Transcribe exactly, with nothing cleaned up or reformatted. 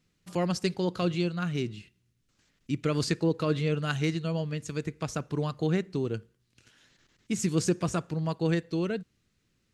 forma você tem que colocar o dinheiro na rede. E para você colocar o dinheiro na rede, normalmente você vai ter que passar por uma corretora. E se você passar por uma corretora,